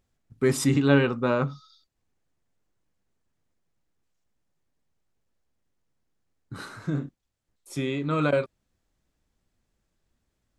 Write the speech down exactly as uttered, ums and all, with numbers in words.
Pues sí, la verdad. Sí, no, la verdad.